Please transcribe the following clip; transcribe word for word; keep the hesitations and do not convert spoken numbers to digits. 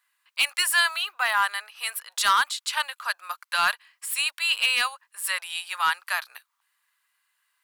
انتظامی بیانن ہنز جانچ چھنہٕ خۄد مۄختار سی پی اے او ذٔریعہٕ یِوان کرنہٕ۔